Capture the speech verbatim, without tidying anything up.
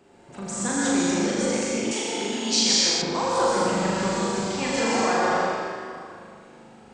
From sunscreen to lipstick, even beauty shampoo, also can be chemicals with cancer or other.